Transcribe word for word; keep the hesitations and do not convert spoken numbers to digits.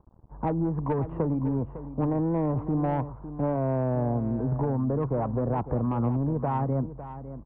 agli sgoccioli di un ennesimo eh, sgombero che avverrà per mano militare